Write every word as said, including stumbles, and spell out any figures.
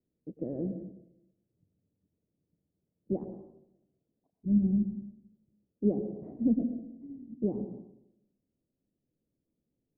Quicker. Yeah. Mm-hmm. Yes. Yeah.